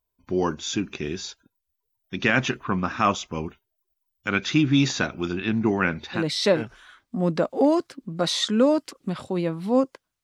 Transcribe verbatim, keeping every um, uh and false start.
board suitcase, a gadget from the houseboat, and a T V set with an indoor antenna. לשל מודעות, בשלות, מחויבות